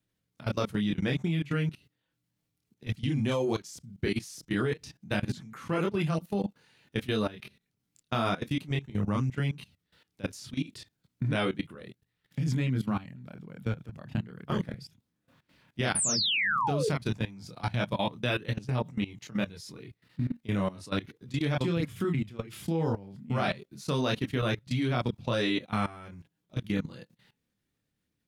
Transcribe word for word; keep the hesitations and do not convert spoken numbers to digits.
I'd love for you to make me a drink. If you know what's base spirit, that is incredibly helpful. If you're like, uh, if you can make me a rum drink that's sweet, mm-hmm. that would be great. His name is Ryan, by the way, the, the bartender at okay. Breakfast. Yeah, like those types of things I have all that has helped me tremendously. Mm-hmm. You know, I was like, do you have do a, you like fruity? Do you like floral? Right. Know? So like if you're like, do you have a play on a gimlet?